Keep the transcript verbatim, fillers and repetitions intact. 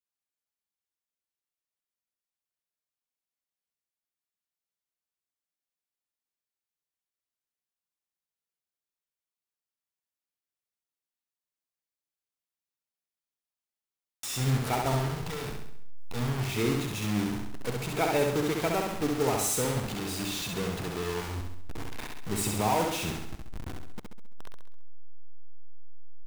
Sim, cada um tem, tem um jeito de... É porque, é porque cada população que existe dentro do, desse vault,